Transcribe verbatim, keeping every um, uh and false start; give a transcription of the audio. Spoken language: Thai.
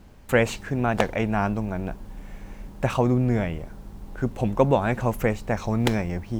เฟรชขึ้นมาจากไอ้น้ำตรงนั้นอะแต่เขาดูเหนื่อยอะคือผมก็บอกให้เขาเฟรชแต่เขาเหนื่อยอะพี่